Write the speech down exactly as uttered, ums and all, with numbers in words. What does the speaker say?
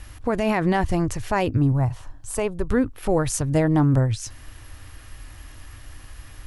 for they have nothing to fight me with, save the brute force of their numbers.